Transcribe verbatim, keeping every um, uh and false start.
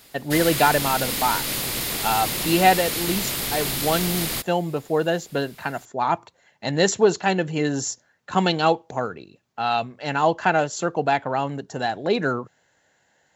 that really got him out of the box. Uh, he had at least uh, one film before this, but it kind of flopped. And this was kind of his coming out party. Um, and I'll kind of circle back around to that later.